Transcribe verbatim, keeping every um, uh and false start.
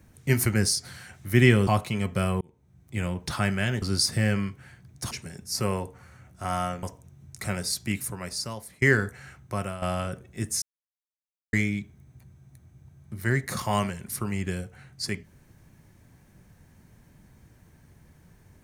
infamous video talking about, you know, time management. This is him. So um, I'll kind of speak for myself here, but uh, it's very, very common for me to say,